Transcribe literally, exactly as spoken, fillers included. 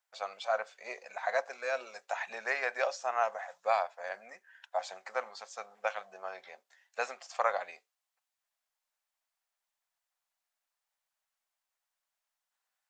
عشان مش عارف ايه الحاجات اللي هي التحليليه دي اصلا انا بحبها فاهمني. فعشان كده المسلسل ده دخل دماغي جامد، لازم تتفرج عليه.